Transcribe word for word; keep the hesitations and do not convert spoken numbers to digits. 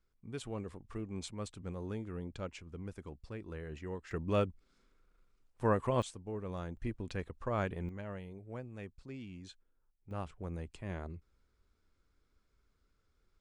This wonderful prudence must have been a lingering touch of the mythical platelayer's Yorkshire blood, for across the borderline people take a pride in marrying when they please, not when they can.